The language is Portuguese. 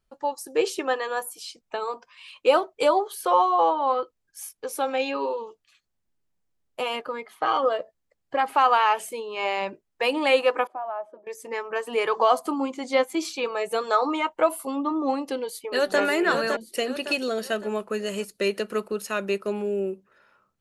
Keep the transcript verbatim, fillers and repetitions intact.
o povo subestima, né? Não assiste tanto. Eu, eu sou. Eu sou meio. É, como é que fala? Pra falar, assim, é bem leiga pra falar sobre o cinema brasileiro. Eu gosto muito de assistir, mas eu não me aprofundo muito nos filmes Eu também não. Eu brasileiros. sempre que lança alguma coisa a respeito, eu procuro saber como